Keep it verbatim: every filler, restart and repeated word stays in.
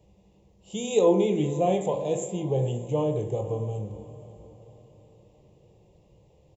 He only resigned from S T when he joined the government